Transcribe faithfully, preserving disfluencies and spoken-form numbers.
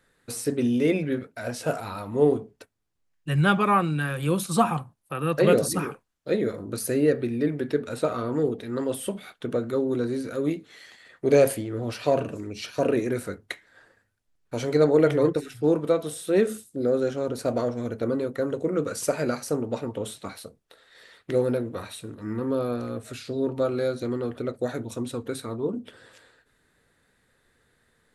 بس بالليل بيبقى ساقعة موت. لانها عباره عن هي وسط صحراء، فده طبيعه ايوه ايوه. الصحراء. ايوه بس هي بالليل بتبقى ساقعة موت، انما الصبح بتبقى الجو لذيذ قوي ودافي، ما هوش حر، مش حر يقرفك. عشان كده بقول لك لو انت في الشهور بتاعت الصيف اللي هو زي شهر سبعة وشهر تمانية والكلام ده كله، يبقى الساحل احسن والبحر المتوسط احسن. الجو هناك بيبقى احسن. انما في الشهور بقى اللي هي زي ما انا قلت لك واحد وخمسة وتسعة دول،